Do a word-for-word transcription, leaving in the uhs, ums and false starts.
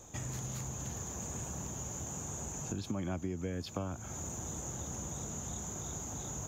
So this might not be a bad spot.